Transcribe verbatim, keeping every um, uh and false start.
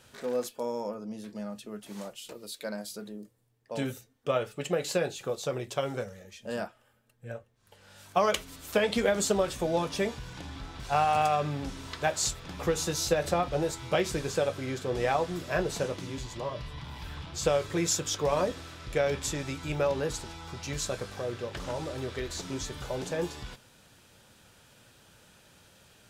The Les Paul or the Music Man on tour too much, so this kind of has to do both. Do both, which makes sense. You've got so many tone variations. Yeah. Yeah. All right. Thank you ever so much for watching. Um, that's Chris's setup, and it's basically the setup we used on the album and the setup he uses live. So please subscribe. Go to the email list at produce like a pro dot com and you'll get exclusive content.